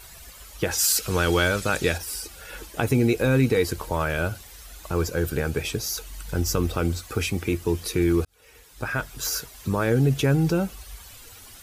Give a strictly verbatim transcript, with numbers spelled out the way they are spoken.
Yes, am I aware of that? Yes. I think in the early days of choir, I was overly ambitious and sometimes pushing people to perhaps my own agenda.